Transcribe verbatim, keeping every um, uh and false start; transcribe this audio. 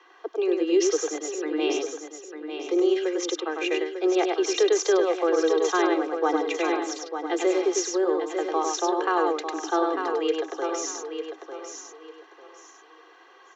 Knew the uselessness remained, the need for his departure, and yet he stood still for a little time like one entranced, as if his will had lost all power to compel him to leave the place.